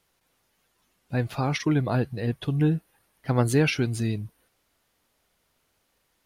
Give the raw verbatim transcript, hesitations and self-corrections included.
Beim Fahrstuhl im alten Elbtunnel kann man sehr schön sehen.